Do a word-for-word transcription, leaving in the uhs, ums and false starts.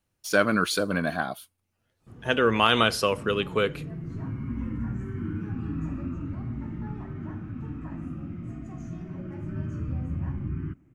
seven or seven and a half. I had to remind myself really quick.